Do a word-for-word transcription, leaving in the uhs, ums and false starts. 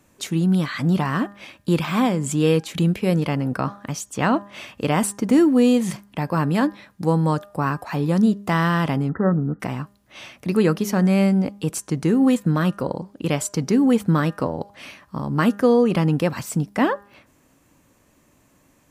줄임이 아니라 it has의 줄임 표현이라는 거 아시죠? It has to do with 라고 하면 무엇 무엇과 관련이 있다라는 표현이니까요. 그리고 여기서는 it's to do with Michael. It has to do with Michael. 어, Michael이라는 게 왔으니까